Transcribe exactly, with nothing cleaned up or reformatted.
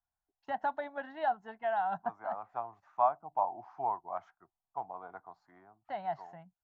Isto é só para emergências, caralho. Mas, já, nós precisávamos de faca. Opa, o fogo, acho que com madeira conseguíamos. Sim, acho que sim.